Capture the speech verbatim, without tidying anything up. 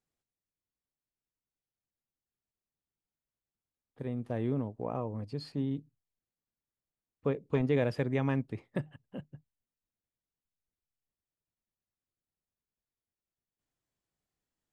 Treinta y uno, wow, ellos sí pue- pueden llegar a ser diamante.